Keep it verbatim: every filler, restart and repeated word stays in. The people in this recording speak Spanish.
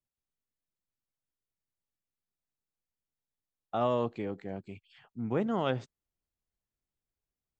Ah, ok, ok, ok. Bueno, es-